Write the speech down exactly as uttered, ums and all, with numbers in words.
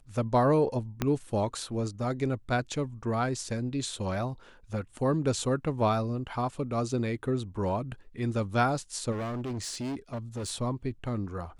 The burrow of Blue Fox was dug in a patch of dry, sandy soil that formed a sort of island half a dozen acres broad in the vast surrounding sea of the swampy tundra.